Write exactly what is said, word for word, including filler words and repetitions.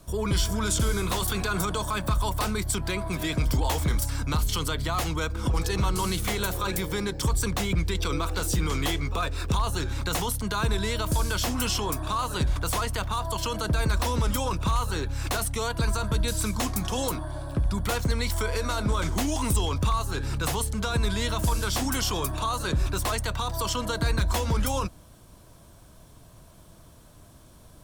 Ohne schwules Stöhnen rausbringt, dann hör doch einfach auf an mich zu denken, während du aufnimmst. Machst schon seit Jahren Rap und immer noch nicht fehlerfrei, gewinne trotzdem gegen dich und mach das hier nur nebenbei. Pasel, das wussten deine Lehrer von der Schule schon. Pasel, das weiß der Papst doch schon seit deiner Kommunion. Pasel, das gehört langsam bei dir zum guten Ton. Du bleibst nämlich für immer nur ein Hurensohn. Pasel, das wussten deine Lehrer von der Schule schon. Pasel, das weiß der Papst doch schon seit deiner Kommunion.